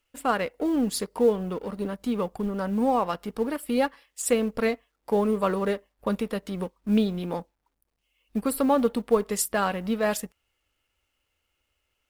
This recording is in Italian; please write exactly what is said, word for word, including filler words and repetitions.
fare un secondo ordinativo con una nuova tipografia, sempre con un valore quantitativo minimo. In questo modo tu puoi testare diverse